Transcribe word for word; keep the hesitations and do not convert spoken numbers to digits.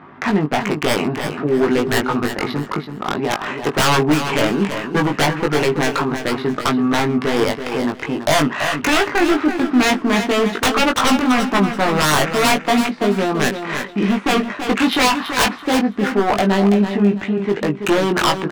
coming back again for Late Night Conversations, because uh, yeah, it's our weekend. We'll be back for the Late Night Conversations on Monday at ten p.m. Can I tell you with this nice message? I got a compliment from Farai. Farai, thank you so very much. He says, Patricia, I've said it before and I need to repeat it again after